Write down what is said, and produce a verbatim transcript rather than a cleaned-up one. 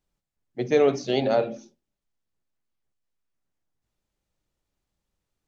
ميتين وتسعين ألف.